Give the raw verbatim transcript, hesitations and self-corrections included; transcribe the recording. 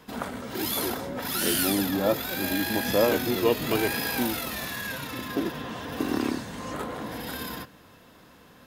É bom enviar, eu vou mostrar. É um golpe, mas é